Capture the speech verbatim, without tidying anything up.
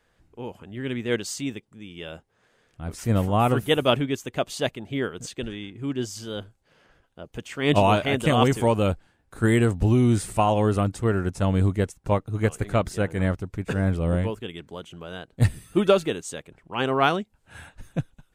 Oh, and you're going to be there to see the the. Uh, I've seen a lot forget of. Forget about who gets the cup second here. It's going to be who does uh, uh, Pietrangelo oh, I, hand I can't wait to. for all the Creative Blues followers on Twitter to tell me who gets the puck, who gets oh, the cup yeah, second yeah. after Pietrangelo. Right? We're both going to get bludgeoned by that. Who does get it second? Ryan O'Reilly.